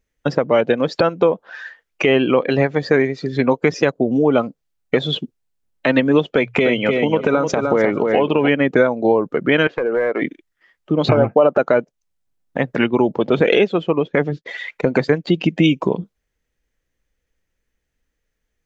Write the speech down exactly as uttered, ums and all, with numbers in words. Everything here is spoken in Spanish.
esa parte. No es tanto que lo- el jefe sea difícil, sino que se acumulan esos enemigos pequeños. Uno te lanza fuego, otro viene y te da un golpe, viene el cerbero y tú no sabes Ajá. cuál atacar entre el grupo. Entonces, esos son los jefes que aunque sean chiquiticos,